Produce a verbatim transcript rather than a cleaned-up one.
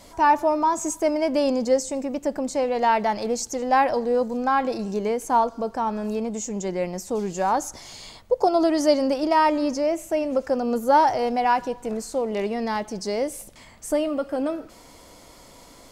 Performans sistemine değineceğiz çünkü bir takım çevrelerden eleştiriler alıyor. Bunlarla ilgili Sağlık Bakanlığı'nın yeni düşüncelerini soracağız. Bu konular üzerinde ilerleyeceğiz. Sayın Bakanımıza merak ettiğimiz soruları yönelteceğiz. Sayın Bakanım,